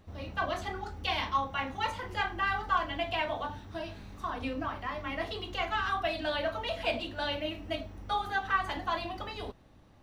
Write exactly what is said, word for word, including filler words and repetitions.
เฮ้ยแต่ว่าฉันว่าแกเอาไปเพราะว่าฉันจำได้ว่าตอนนั้นแกบอกว่าเฮ้ยขอยืมหน่อยได้ไหมแล้วทีนี้แกก็เอาไปเลยแล้วก็ไม่เห็นอีกเลยในในตู้เสื้อผ้าฉันตอนนี้มันก็ไม่อยู่